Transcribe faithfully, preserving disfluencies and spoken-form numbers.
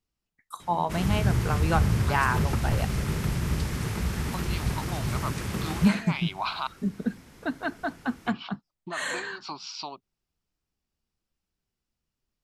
คอไม่ให้แบบเราหย่อนยาลงไปอ่ะคนอยู่ก็งงแล้วแบบรู้ได้ไงวะแบบดื้อสุด